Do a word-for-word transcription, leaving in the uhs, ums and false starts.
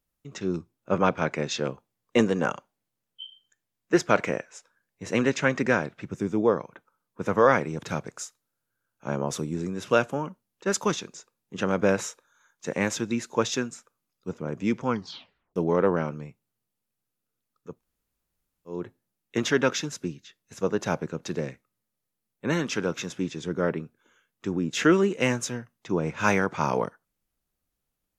Two of my podcast show, In the Know. This podcast is aimed at trying to guide people through the world with a variety of topics. I am also using this platform to ask questions and try my best to answer these questions with my viewpoints, the world around me. The introduction speech is for the topic of today. And that introduction speech is regarding, do we truly answer to a higher power?